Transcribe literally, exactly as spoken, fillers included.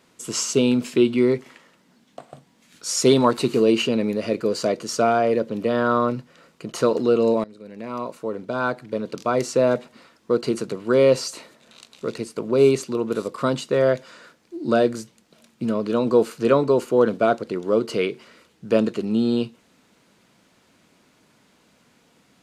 It's the same figure, same articulation. I mean, the head goes side to side, up and down, can tilt a little, arms going in and out, forward and back, bend at the bicep, rotates at the wrist, rotates at the waist, a little bit of a crunch there. Legs, you know, they don't go they don't go forward and back, but they rotate. Bend at the knee.